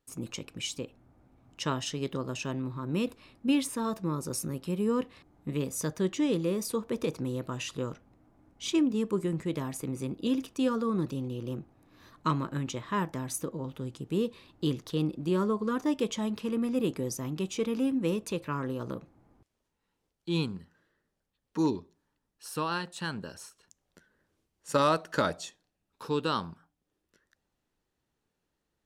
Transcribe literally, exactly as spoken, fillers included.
çekmişti. Çarşıyı dolaşan Muhammed bir saat mağazasına giriyor ve satıcı ile sohbet etmeye başlıyor. Şimdi bugünkü dersimizin ilk diyaloğunu dinleyelim. Ama önce her derste olduğu gibi ilkin diyaloglarda geçen kelimeleri gözden geçirelim ve tekrarlayalım. İn, bu, saat çand ast? Saat kaç? Kodam?